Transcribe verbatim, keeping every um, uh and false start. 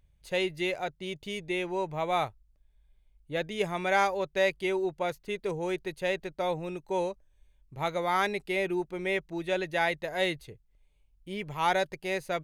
छै जे अतिथि देवो भवः। यदि हमरा ओतय केओ उपस्थित होइत छथि तऽ हुनको भगवानकेँ रूपमे पूजल जाइत अछि। ई भारतकेँ सब